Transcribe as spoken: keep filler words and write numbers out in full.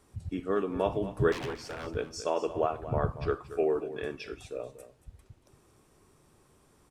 He heard a muffled breaking sound and saw the black mark jerk forward an inch or so.